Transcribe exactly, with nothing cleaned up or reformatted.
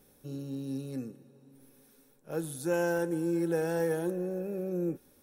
الزاني لا ينكح